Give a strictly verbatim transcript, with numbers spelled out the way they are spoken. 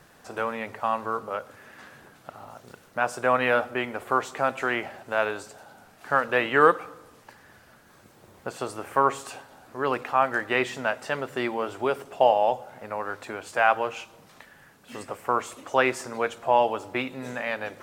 Macedonian convert, but uh, Macedonia being the first country that is current-day Europe. This was the first really congregation that Timothy was with Paul in order to establish. This was the first place in which Paul was beaten and imprisoned.